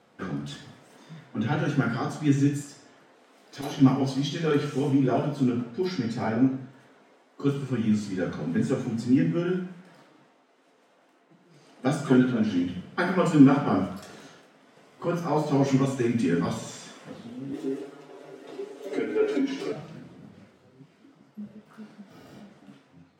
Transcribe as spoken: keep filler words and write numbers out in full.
kommt. Und haltet euch mal gerade, wie ihr sitzt, tauscht mal aus, wie stellt ihr euch vor, wie lautet so eine Push-Mitteilung kurz bevor Jesus wiederkommt. Wenn es doch funktionieren würde, was könnte dann stehen? Einfach mal zu dem Nachbarn. Kurz austauschen, was denkt ihr? Was könnte da drin stehen?